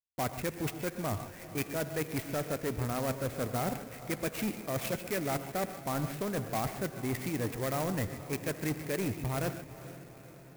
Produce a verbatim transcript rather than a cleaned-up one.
પાઠ્યપુસ્તકમાં એકાદ બે કિસ્સા સાથે ભણાવાતા સરદાર કે પછી અશક્ય લાગતા પાંચસો ને બાસઠ દેશી રજવાડાઓને એકત્રિત કરી ભારત